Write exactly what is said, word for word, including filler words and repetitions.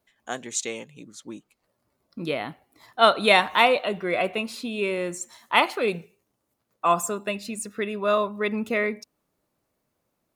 understand he was weak. Yeah. Oh, yeah, I agree. I think she is. I actually also think she's a pretty well written character.